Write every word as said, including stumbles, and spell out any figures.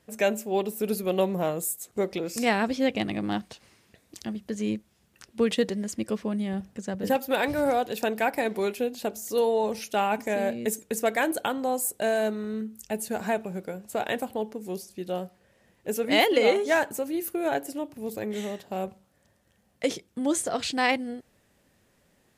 ganz froh, dass du das übernommen hast. Wirklich. Ja, habe ich sehr gerne gemacht. Habe ich busy Bullshit in das Mikrofon hier gesabbelt. Ich habe es mir angehört, ich fand gar kein Bullshit. Ich habe so starke... Es, es war ganz anders ähm, als für Hyperhücke. Es war einfach notbewusst wieder. So wie Ehrlich? Früher. Ja, so wie früher, als ich notbewusst angehört habe. Ich musste auch schneiden.